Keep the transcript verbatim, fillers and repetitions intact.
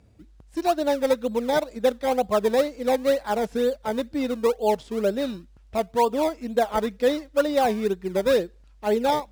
சில தினங்களுக்கு முன்னர் இதற்கான பதிலை இலங்கை அரசு அனுப்பியிருந்த ஓர் சூழலில் தற்போது இந்த அறிக்கை வெளியாகி இருக்கின்றது. ஐநா